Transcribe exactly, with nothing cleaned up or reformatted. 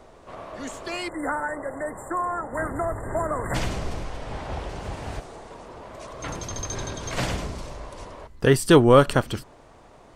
You stay behind and make sure we're not followed. They still work after